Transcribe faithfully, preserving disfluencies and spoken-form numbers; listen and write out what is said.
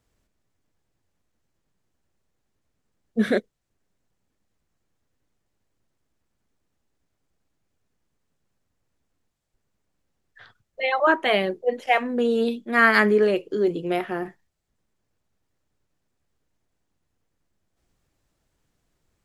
แล้วว่าแต่คุณแชมป์มีงานอดิเรกอื่นอีกไหมคะ